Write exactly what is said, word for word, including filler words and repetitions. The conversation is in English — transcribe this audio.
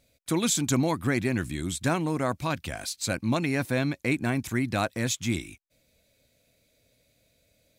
To listen to more great interviews, download our podcasts at money f m eight nine three dot s g.